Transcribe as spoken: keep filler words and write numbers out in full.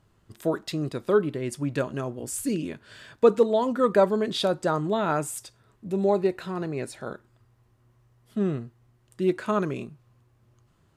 fourteen to thirty days, we don't know, we'll see. But the longer government shutdown lasts, the more the economy is hurt. Hmm, the economy.